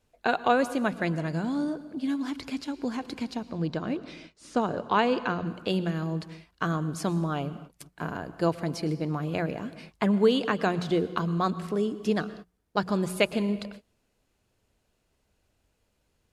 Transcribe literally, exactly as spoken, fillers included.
I always see my friends and I go, oh, you know, we'll have to catch up, we'll have to catch up, and we don't. So I um, emailed um, some of my uh, girlfriends who live in my area, and we are going to do a monthly dinner, like on the second